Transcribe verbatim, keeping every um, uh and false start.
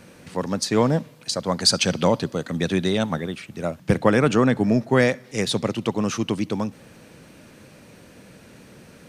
formazione, è stato anche sacerdote, poi ha cambiato idea, magari ci dirà per quale ragione. Comunque è soprattutto conosciuto Vito Mancuso